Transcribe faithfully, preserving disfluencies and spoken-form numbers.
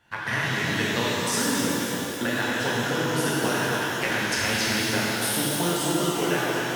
เป็นต้นซึ่งหลายๆคนก็รู้สึกว่าการใช้ชีวิตแบบซูเปอร์ซูเปอร์โปรดักต์